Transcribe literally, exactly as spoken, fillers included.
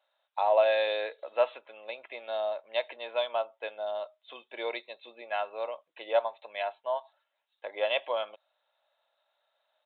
Ale zase ten LinkedIn, mňa keď nezaujíma ten cud, prioritne cudzí názor, keď ja mám v tom jasno, tak ja nepoviem,